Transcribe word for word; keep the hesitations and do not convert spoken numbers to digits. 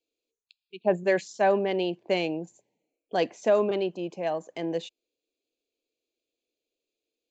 because there's so many things, like so many details in the